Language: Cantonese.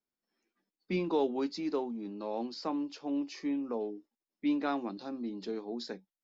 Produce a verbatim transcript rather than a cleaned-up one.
邊個會知道元朗深涌村路邊間雲吞麵最好食